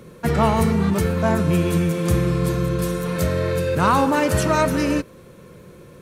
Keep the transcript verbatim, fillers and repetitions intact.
Like on the ferry, now my traveling